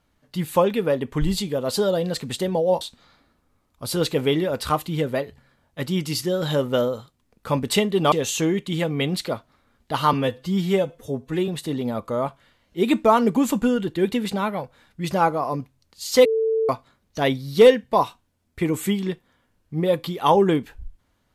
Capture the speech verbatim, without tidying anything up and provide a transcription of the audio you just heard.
de folkevalgte politikere, der sidder derinde og skal bestemme over os, og sidder og skal vælge at træffe de her valg, at de i stedet havde været kompetente nok til at søge de her mennesker, der har med de her problemstillinger at gøre. Ikke børnene, Gud forbyde det, det er jo ikke det, vi snakker om. Vi snakker om sektorer, der hjælper pædofile med at give afløb